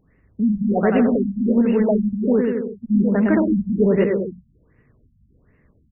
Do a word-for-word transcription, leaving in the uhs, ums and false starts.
சங்கடம்